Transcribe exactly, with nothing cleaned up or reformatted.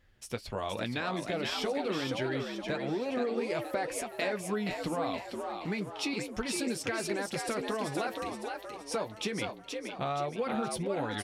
to throw, and now he's got a shoulder injury that literally affects every throw. I mean, geez, pretty soon this guy's gonna have to start throwing lefty. So, Jimmy, uh, what hurts more?